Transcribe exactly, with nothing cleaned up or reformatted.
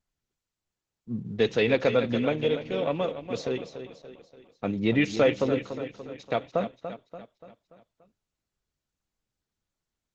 Detayına kadar bilmen gerekiyor ama mesela hani yedi yüz sayfalık kitaptan